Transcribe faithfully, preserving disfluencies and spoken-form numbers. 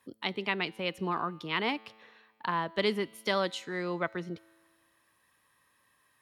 I think I might say it's more organic, uh, but is it still a true representation